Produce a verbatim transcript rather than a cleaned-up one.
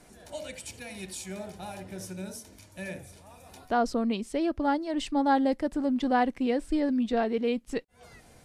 O da küçükten yetişiyor. Harikasınız. Evet. Daha sonra ise yapılan yarışmalarla katılımcılar kıyasıya mücadele etti.